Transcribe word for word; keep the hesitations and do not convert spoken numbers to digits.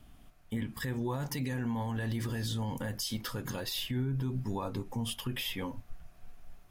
Il prévoit également la livraison à titre gracieux de bois de construction.